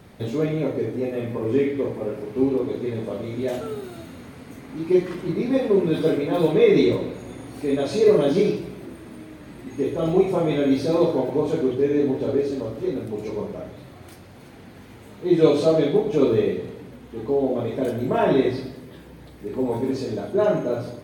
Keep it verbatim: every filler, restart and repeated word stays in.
sueños, que tienen proyectos para el futuro, que tienen familia y que y viven en un determinado medio, que nacieron allí y que están muy familiarizados con cosas que ustedes muchas veces no tienen mucho contacto. Ellos saben mucho de, de cómo manejar animales, de cómo crecen las plantas,